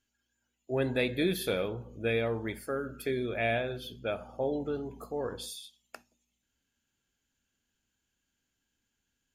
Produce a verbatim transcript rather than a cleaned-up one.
When they do so, they are referred to as the Holden Chorus.